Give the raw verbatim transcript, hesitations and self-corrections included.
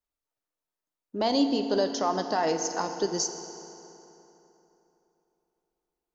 Many people are traumatized after this